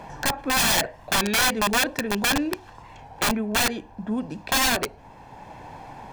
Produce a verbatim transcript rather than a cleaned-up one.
cape verde ko leddi gotiri gondi e ndi waɗi duuɓi kewɗe